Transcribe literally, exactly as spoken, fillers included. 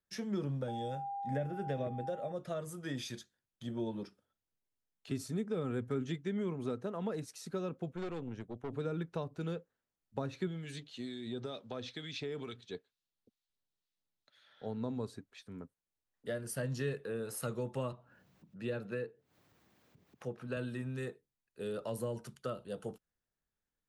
düşünmüyorum ben ya. İleride de devam eder ama tarzı değişir gibi olur. Kesinlikle ben rap ölecek demiyorum zaten ama eskisi kadar popüler olmayacak. O popülerlik tahtını başka bir müzik e, ya da başka bir şeye bırakacak. Ondan bahsetmiştim ben. Yani sence e, Sagopa bir yerde popülerliğini e, azaltıp da ya